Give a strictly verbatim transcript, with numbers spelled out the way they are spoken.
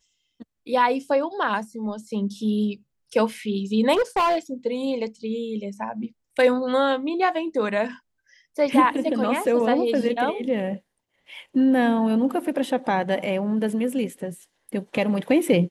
E aí foi o máximo, assim, que, que eu fiz. E nem foi, assim, trilha, trilha, sabe? Foi uma mini aventura. Você já, você Nossa, conhece eu essa amo fazer região? trilha. Não, eu nunca fui pra Chapada. É uma das minhas listas. Eu quero muito conhecer.